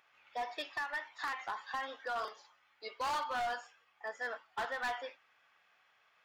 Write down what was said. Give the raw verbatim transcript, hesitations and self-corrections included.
There are two common types of handguns: revolvers and semi-automatic.